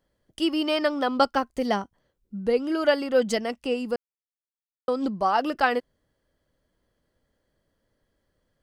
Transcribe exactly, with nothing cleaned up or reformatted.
ಕಿವಿನೇ ನಂಗ್ ನಂಬಕ್ಕಾಗ್ತಿಲ್ಲ! ಬೆಂಗ್ಳೂರಲ್ಲಿರೋ ಜನಕ್ಕೆ ಇವತ್ತೊಂದ್ ಬಾಗ್ಲು ಕಾಣಿಸ್ತಿದೆ.